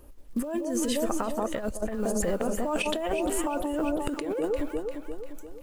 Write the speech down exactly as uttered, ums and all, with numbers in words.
Wollen Sie sich vorab erst einmal selber vorstellen, bevor der Beginnt?